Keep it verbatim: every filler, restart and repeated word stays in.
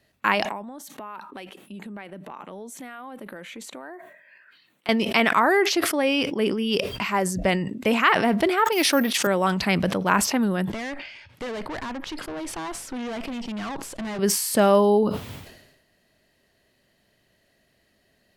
I almost bought, like, you can buy the bottles now at the grocery store. And the, and our Chick-fil-A lately has been, they have, have been having a shortage for a long time. But the last time we went there, they're like, we're out of Chick-fil-A sauce. Would you like anything else? And I was so